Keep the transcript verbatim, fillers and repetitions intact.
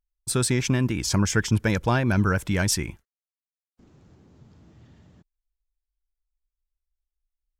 Association N D. Some restrictions may apply. Member F D I C.